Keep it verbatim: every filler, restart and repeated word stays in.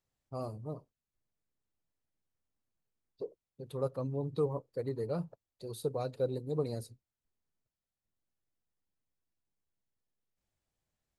हाँ हाँ। तो, तो थोड़ा कम वम तो कर ही देगा, तो उससे बात कर लेंगे बढ़िया से।